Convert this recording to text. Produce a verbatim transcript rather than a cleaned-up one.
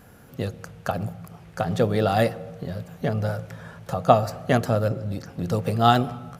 也赶赶着回来，也让他祷告，让他的旅旅途平安。